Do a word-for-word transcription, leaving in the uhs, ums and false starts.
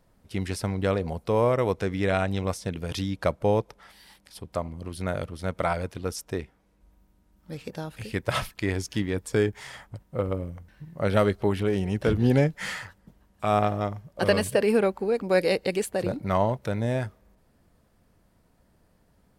Tím, že jsem udělal motor, otevírání vlastně dveří, kapot, jsou tam různé, různé právě tyhle ty vychytávky, vychytávky hezký věci, možná bych použil i jiný termíny. A, a ten je starýho roku? Jak, jak, jak je starý? No, ten je